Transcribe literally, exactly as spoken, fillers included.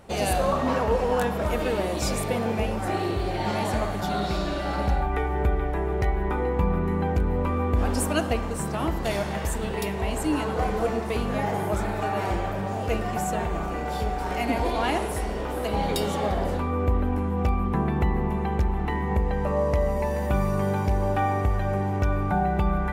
Yeah. Just, you know, all over, everywhere. It's just been amazing, amazing opportunity. I just want to thank the staff. They are absolutely amazing, and I wouldn't be here if it wasn't for them. Thank you so much. And our clients, thank you as well.